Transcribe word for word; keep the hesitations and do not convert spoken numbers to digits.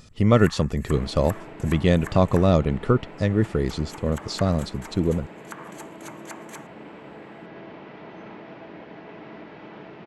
He muttered something to himself, then began to talk aloud in curt, angry phrases thrown at the silence of the two women.